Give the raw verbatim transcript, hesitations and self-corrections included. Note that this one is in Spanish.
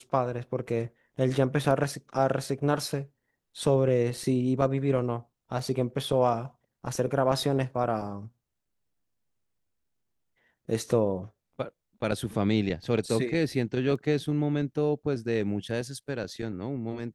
padres porque él ya empezó a, resi- a resignarse sobre si iba a vivir o no. Así que empezó a, a hacer grabaciones para esto. pa- para su familia. Sobre todo Sí, que siento yo que es un momento pues de mucha desesperación, ¿no? Un momento